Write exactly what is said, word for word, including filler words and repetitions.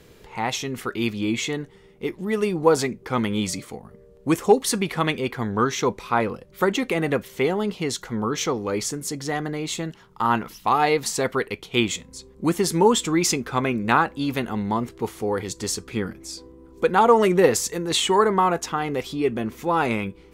passion for aviation, it really wasn't coming easy for him. With hopes of becoming a commercial pilot, Frederick ended up failing his commercial license examination on five separate occasions, with his most recent coming not even a month before his disappearance. But not only this, in the short amount of time that he had been flying,